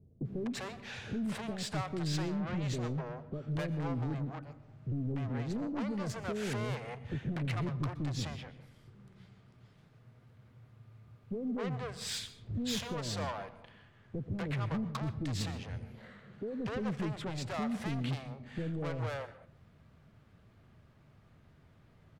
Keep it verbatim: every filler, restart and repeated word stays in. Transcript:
See? Things start to seem reasonable that normally wouldn't be reasonable. When does an affair become a good decision? When does suicide become a good decision? They're the things we start thinking when we're